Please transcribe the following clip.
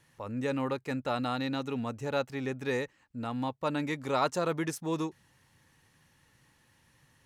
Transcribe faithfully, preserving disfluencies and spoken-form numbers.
ಪಂದ್ಯ ನೋಡಕ್ಕೇಂತ ನಾನೇನಾದ್ರೂ ಮಧ್ಯರಾತ್ರಿಲ್ ಎದ್ರೆ ನಮ್ಮಪ್ಪ ನಂಗೆ ಗ್ರಾಚಾರ ಬಿಡಿಸ್ಬೋದು.